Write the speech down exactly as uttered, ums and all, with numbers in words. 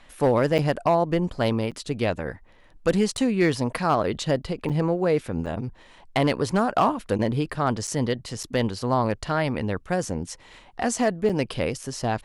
for they had all been playmates together. But his two years in college had taken him away from them, and it was not often that he condescended to spend as long a time in their presence as had been the case this afternoon.